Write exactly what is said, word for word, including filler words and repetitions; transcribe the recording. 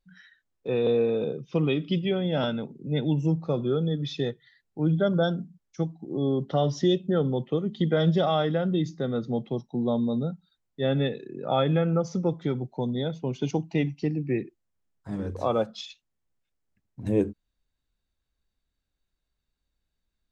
Ee, fırlayıp gidiyorsun yani. Ne uzuv kalıyor ne bir şey. O yüzden ben çok e, tavsiye etmiyorum motoru, ki bence ailen de istemez motor kullanmanı. Yani ailen nasıl bakıyor bu konuya? Sonuçta çok tehlikeli bir e, Evet. araç. Evet.